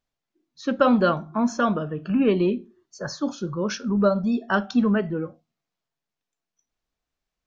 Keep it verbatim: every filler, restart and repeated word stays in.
Cependant, ensemble avec l'Uele, sa source gauche, l'Oubangui a kilomètres de long.